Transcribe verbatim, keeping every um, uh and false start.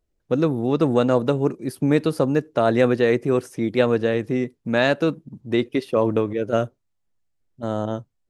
मतलब वो तो वन ऑफ द, और इसमें तो सबने तालियां बजाई थी और सीटियां बजाई थी, मैं तो देख के शॉक्ड हो गया था। हाँ